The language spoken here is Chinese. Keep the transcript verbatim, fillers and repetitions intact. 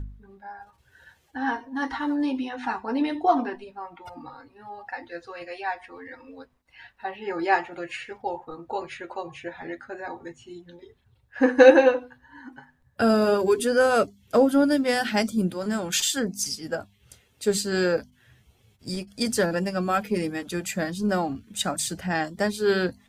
明白了。那那他们那边法国那边逛的地方多吗？因为我感觉作为一个亚洲人，我还是有亚洲的吃货魂，逛吃逛吃还是刻在我的基因里。呃，我觉得欧洲那边还挺多那种市集的，就是一一整个那个 market 里面就全是那种小吃摊，但是